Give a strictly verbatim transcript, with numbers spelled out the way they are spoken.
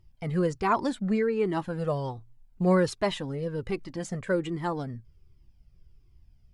and who is doubtless weary enough of it all, more especially of Epictetus and Trojan Helen.